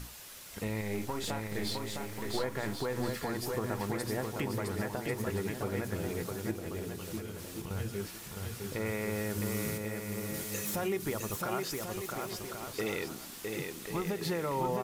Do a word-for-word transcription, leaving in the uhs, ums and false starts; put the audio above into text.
οι voice actors που έκανε τις φωνές της πρωταγωνίστριας, την Bayonetta, έτσι θα λέγεται, Bayonetta λέγεται. Θα λείπει από το cast. Δεν ξέρω